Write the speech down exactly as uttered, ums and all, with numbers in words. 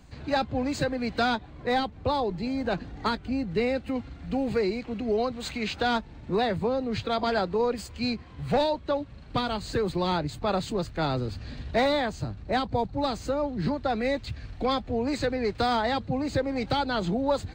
E a polícia militar é aplaudida aqui dentro do veículo, do ônibus que está levando os trabalhadores que voltam para seus lares, para suas casas. É essa, é a população juntamente com a polícia militar, é a polícia militar nas ruas.